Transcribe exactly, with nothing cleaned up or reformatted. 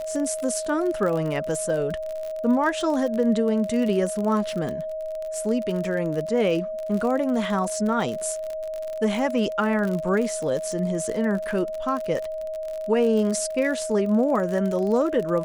Since the stone-throwing episode, the marshal had been doing duty as watchman, sleeping during the day and guarding the house nights, the heavy iron bracelets in his inner coat pocket weighing scarcely more than the loaded revolver